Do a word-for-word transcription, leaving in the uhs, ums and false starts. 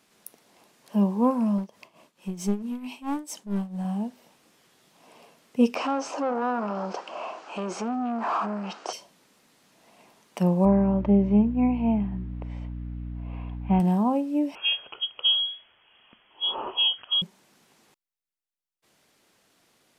The world is in your hands, my love, because the world is in your heart. The world is in your hands, and all you have